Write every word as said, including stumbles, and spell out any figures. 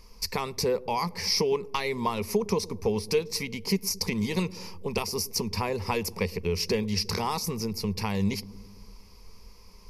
Kante Org schon einmal Fotos gepostet, wie die Kids trainieren, und das ist zum Teil halsbrecherisch, denn die Straßen sind zum Teil nicht